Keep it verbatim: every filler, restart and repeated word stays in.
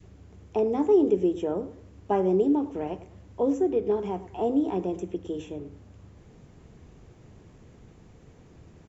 another individual by the name of Greg also did not have any identification.